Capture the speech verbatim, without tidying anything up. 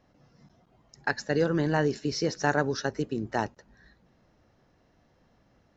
Exteriorment l'edifici està arrebossat i pintat.